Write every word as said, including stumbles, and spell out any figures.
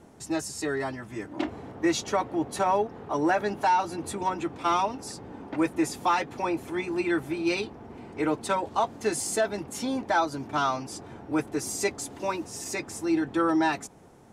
It's necessary on your vehicle. This truck will tow eleven thousand two hundred pounds with this five point three liter V eight. It'll tow up to seventeen thousand pounds with the six point six liter Duramax.